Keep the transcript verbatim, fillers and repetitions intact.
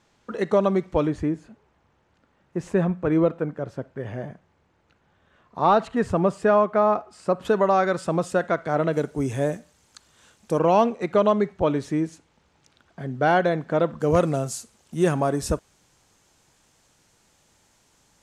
Economic policies, इससे हम परिवर्तन कर सकते हैं। आज की समस्याओं का सबसे बड़ा अगर समस्या का कारण अगर कोई है तो wrong economic policies and bad and corrupt governance, ये हमारी सब